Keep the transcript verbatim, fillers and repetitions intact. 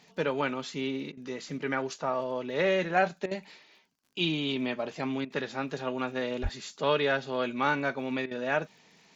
pero bueno, sí, de, siempre me ha gustado leer el arte y me parecían muy interesantes algunas de las historias o el manga como medio de arte.